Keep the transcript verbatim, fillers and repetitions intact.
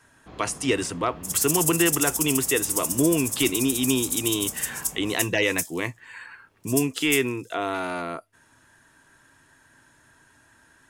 Pasti ada sebab. Semua benda berlaku ni mesti ada sebab. Mungkin ini ini ini ini andaian aku eh. Mungkin uh,